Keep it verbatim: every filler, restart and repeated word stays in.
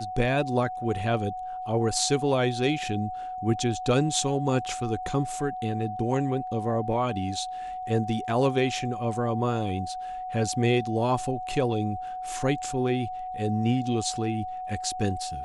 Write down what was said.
As bad luck would have it, our civilization, which has done so much for the comfort and adornment of our bodies and the elevation of our minds, has made lawful killing frightfully and needlessly expensive.